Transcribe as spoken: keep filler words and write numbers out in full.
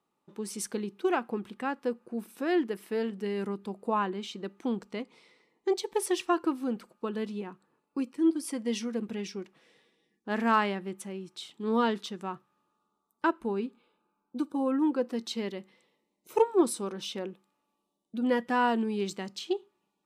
pus iscălitura complicată cu fel de fel de rotocoale și de puncte, începe să-și facă vânt cu pălăria, uitându-se de jur împrejur. Rai aveți aici, nu altceva. Apoi, după o lungă tăcere, frumos orășel. Dumneata nu ești de aici?